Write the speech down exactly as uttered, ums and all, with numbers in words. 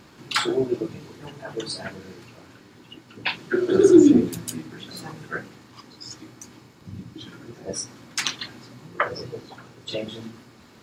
So we'll be looking for apples aggregate. Correct. Yes. Changing.